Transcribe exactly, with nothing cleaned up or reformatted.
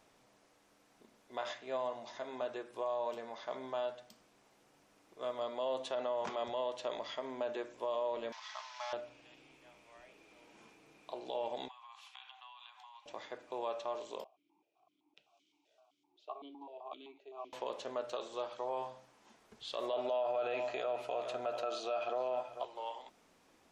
محیا محمد و آل محمد و مماتنا ممات محمد و آل محمد. اللهم وفقنا لما تحب و ترضى. صلی الله علیک یا فاطمة الزهرا، صلی الله علیک یا فاطمة الزهرا. اللهم